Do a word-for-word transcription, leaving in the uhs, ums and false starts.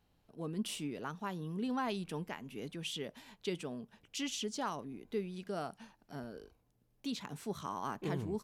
我们取兰花楹另外一种感觉就是这种支持教育对于一个呃地产富豪啊，他如何